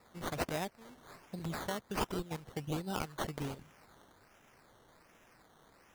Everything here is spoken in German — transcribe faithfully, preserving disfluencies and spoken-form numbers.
und verstärken, um die fortbestehenden Probleme anzugehen.